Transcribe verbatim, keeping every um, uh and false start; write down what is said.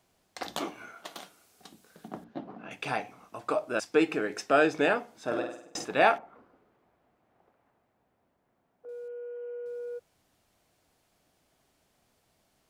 Okay, I've got the speaker exposed now, so let's test it out.